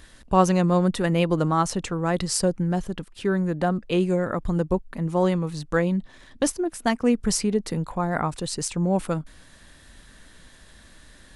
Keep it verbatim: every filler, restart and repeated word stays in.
Pausing a moment to enable the master to write his certain method of curing the dumb ager upon the book and volume of his brain, Mister McSnagley proceeded to inquire after Sister Morpher.